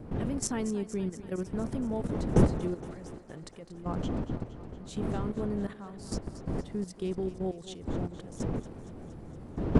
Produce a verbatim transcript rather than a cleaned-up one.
Having signed the agreement, there was nothing more for Tilly to do at present than to get a lodging. She found one in the house at whose gable wall she had formed herself.